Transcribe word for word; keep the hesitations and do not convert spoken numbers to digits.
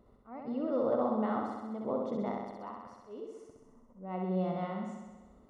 Aren't you the little mouse who nibbled Jeanette's wax face? Raggedy Ann asked.